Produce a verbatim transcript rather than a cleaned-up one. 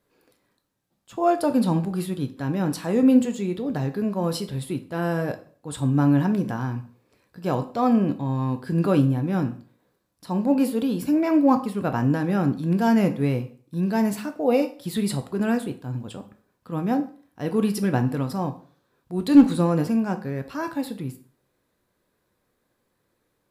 초월적인 정보기술이 있다면 자유민주주의도 낡은 것이 될 수 있다고 전망을 합니다. 그게 어떤 어, 근거이냐면 정보기술이 생명공학 기술과 만나면 인간의 뇌, 인간의 사고에 기술이 접근을 할 수 있다는 거죠. 그러면 알고리즘을 만들어서 모든 구성원의 생각을 파악할 수도 있,